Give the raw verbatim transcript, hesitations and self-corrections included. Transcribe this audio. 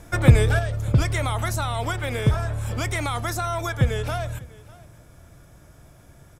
Whipping it. Look at my wrist, how I'm whipping it. Look at my wrist, how I'm whipping it.